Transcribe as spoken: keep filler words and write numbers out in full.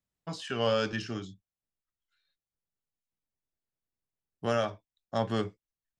sur euh, des choses. Voilà, un peu.